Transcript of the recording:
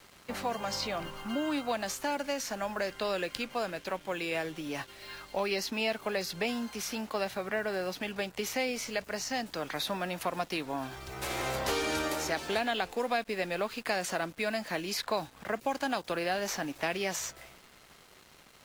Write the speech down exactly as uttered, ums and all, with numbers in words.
Información. Muy buenas tardes a nombre de todo el equipo de Metrópoli al Día. Hoy es miércoles veinticinco de febrero de dos mil veintiséis y le presento el resumen informativo. Se aplana la curva epidemiológica de sarampión en Jalisco, reportan autoridades sanitarias.